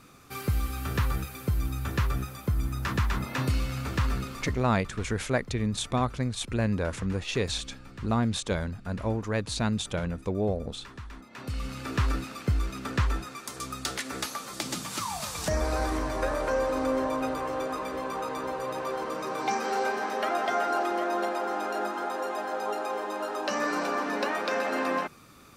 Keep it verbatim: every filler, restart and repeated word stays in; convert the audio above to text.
Electric light was reflected in sparkling splendour from the schist, limestone and old red sandstone of the walls.